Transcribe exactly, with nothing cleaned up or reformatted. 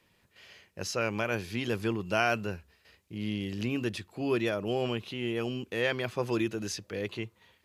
essa maravilha veludada e linda de cor e aroma, que é, um, é a minha favorita desse pack.